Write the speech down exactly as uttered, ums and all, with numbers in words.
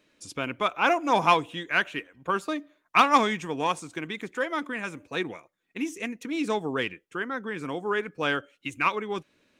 suspended. But I don't know how huge, actually, personally, I don't know how huge of a loss it's going to be because Draymond Green hasn't played well. And he's and to me, he's overrated. Draymond Green is an overrated player. He's not what he was